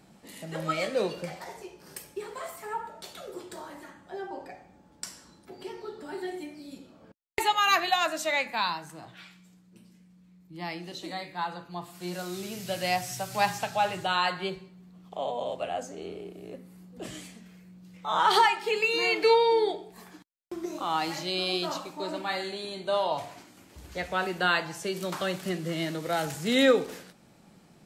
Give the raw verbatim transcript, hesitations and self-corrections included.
A mamãe é louca. Assim, e a Marcela, por que tão gostosa? Olha a boca. Por que é gostosa assim? Coisa maravilhosa chegar em casa. E ainda chegar em casa com uma feira linda dessa, com essa qualidade. Oh, Brasil. Ai, que lindo. Ai, gente, que coisa mais linda, ó. E a qualidade, vocês não estão entendendo, Brasil.